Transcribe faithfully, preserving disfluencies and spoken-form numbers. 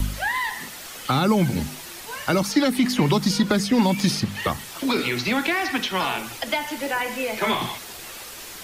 Allons bon. Alors si la fiction d'anticipation n'anticipe pas. We'll use the Orgasmatron. That's a good idea. Come on.